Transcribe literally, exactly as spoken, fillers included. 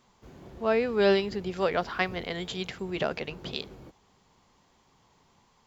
what are you willing to devote your time and energy to without getting paid